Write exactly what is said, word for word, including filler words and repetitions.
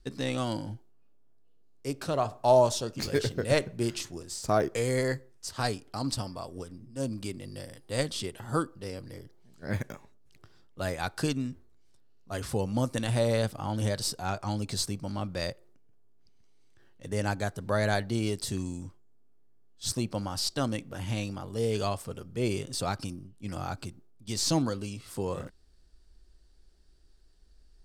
that thing on, it cut off all circulation. That bitch was tight, air tight. I'm talking about wasn't nothing getting in there. That shit hurt damn near. Damn. Like I couldn't. Like for a month and a half, I only had to. I only could sleep on my back. And then I got the bright idea to sleep on my stomach, but hang my leg off of the bed so I can, you know, I could get some relief for. Right.